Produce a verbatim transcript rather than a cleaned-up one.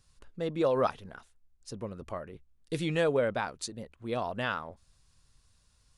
may be all right enough," said one of the party, "if you know whereabouts in it we are now."